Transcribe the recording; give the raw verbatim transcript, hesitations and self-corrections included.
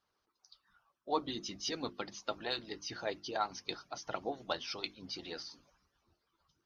Обе эти темы представляют для Тихоокеанских островов большой интерес.